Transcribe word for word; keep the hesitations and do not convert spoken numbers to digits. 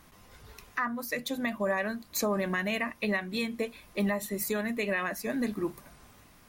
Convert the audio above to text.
Ambos hechos mejoraron sobremanera el ambiente en las sesiones de grabación del grupo.